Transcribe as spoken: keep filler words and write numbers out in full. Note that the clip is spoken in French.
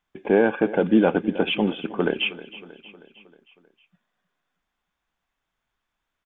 Peter rétablit la réputation de ce collège.